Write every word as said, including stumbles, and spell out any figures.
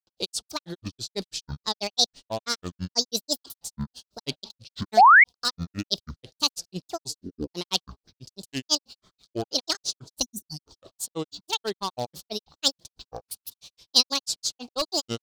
explain the description of their age. Uh, I'll use these texts like text and tools and I and or things like that. So it's very common for the kind of text and let's open it.